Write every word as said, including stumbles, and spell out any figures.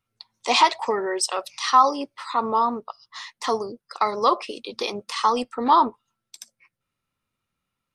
The headquarters of Taliparamba Taluk are located in Taliparamba.